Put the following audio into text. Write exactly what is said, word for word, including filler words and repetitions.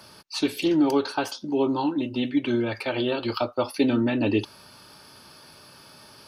Ce film retrace librement les débuts de la carrière du rappeur phénomène à Détroit.